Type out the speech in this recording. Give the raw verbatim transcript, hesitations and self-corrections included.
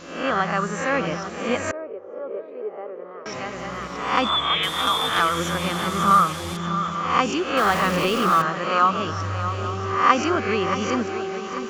feel like I was a surrogate. Yet surrogates still get treated better than that. I power was for him and his mom. I do feel like I'm the baby mama that they all hate. I do agree that he didn't